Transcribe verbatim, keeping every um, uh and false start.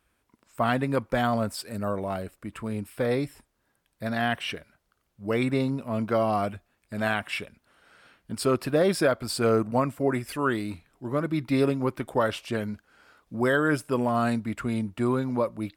finding a balance in our life between faith and action, waiting on God and action. And so today's episode, one forty-three, we're going to be dealing with the question, where is the line between doing what we